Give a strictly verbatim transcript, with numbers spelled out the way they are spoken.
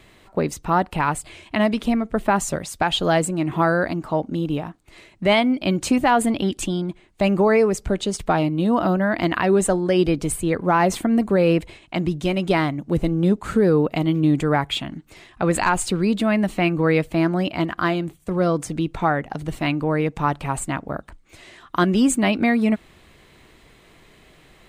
Waves podcast, and I became a professor specializing in horror and cult media. Then, in two thousand eighteen, Fangoria was purchased by a new owner, and I was elated to see it rise from the grave and begin again with a new crew and a new direction. I was asked to rejoin the Fangoria family, and I am thrilled to be part of the Fangoria Podcast Network. On these Nightmare Universe